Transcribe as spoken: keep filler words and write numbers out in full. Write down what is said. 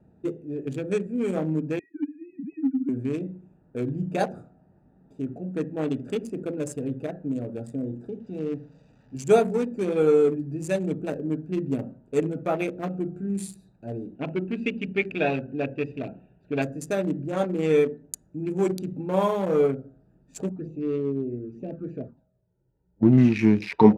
J'avais vu un modèle euh, l'i quatre qui est complètement électrique, c'est comme la série quatre mais en version électrique. Et je dois avouer que le design me, pla me plaît bien. Elle me paraît un peu plus, allez, un peu plus équipée que la, la Tesla. Parce que la Tesla elle est bien, mais niveau équipement, euh, je trouve que c'est un peu cher. Oui, je, je comprends.